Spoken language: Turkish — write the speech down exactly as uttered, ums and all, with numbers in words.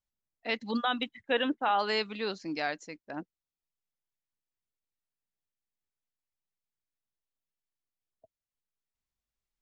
Evet, bundan bir çıkarım sağlayabiliyorsun gerçekten.